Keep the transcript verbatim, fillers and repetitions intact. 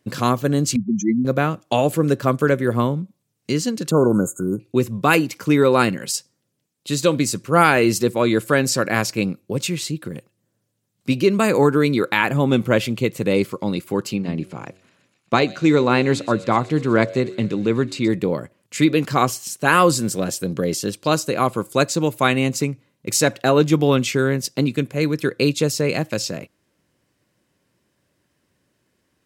confidence you've been dreaming about, all from the comfort of your home, isn't a total mystery with Byte clear aligners. Just don't be surprised if all your friends start asking, what's your secret? Begin by ordering your at-home impression kit today for only fourteen ninety-five dollars. Byte clear aligners are doctor-directed and delivered to your door. Treatment costs thousands less than braces, plus they offer flexible financing, accept eligible insurance, and you can pay with your H S A F S A.